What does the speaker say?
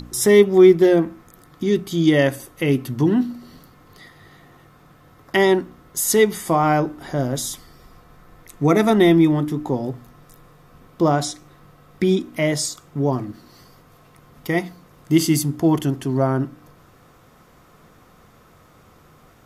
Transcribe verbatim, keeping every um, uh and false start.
save with uh, U T F eight boom and save file as whatever name you want to call plus P S one. Okay, this is important to run